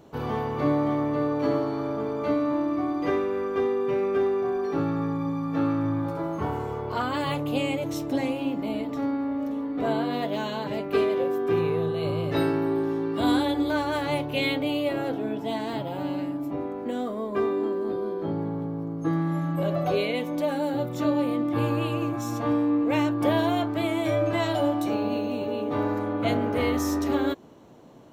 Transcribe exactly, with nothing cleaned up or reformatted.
I can't explain it, but I get a feeling unlike any other that I've known. A gift of joy and peace wrapped up in melody, and this time